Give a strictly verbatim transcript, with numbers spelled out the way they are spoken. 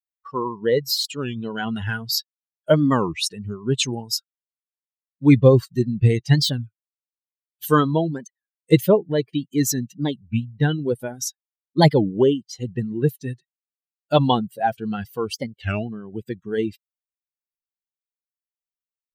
her red string around the house, immersed in her rituals. We both didn't pay attention. For a moment, it felt like the isn't might be done with us, like a weight had been lifted. A month after my first encounter with the grave